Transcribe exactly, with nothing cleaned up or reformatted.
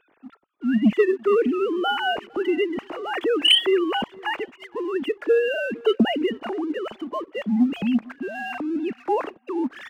Будет